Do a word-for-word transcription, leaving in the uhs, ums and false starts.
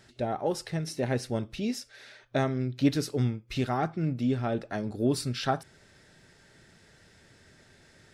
da auskennst, der heißt One Piece, ähm, geht es um Piraten, die halt einen großen Schatz